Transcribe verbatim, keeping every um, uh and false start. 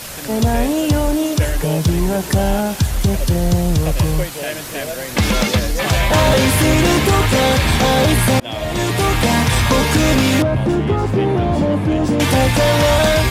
出ないように鍵はかけておく愛するとか愛されるとか僕には少し重すぎたから